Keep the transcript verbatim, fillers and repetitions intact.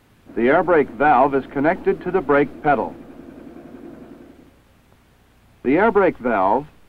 The air brake valve is connected to the brake pedal. The air brake valve